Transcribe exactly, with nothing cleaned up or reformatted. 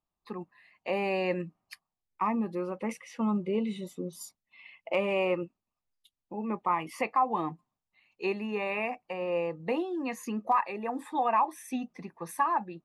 É... Ai, meu Deus, até esqueci o nome dele, Jesus. É... O meu pai, Secauã. Ele é, é bem assim, ele é um floral cítrico, sabe?